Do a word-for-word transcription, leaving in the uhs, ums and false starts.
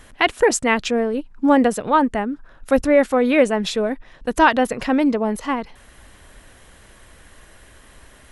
At first, naturally, one doesn't want them. For three or four years, I'm sure, the thought doesn't come into one's head.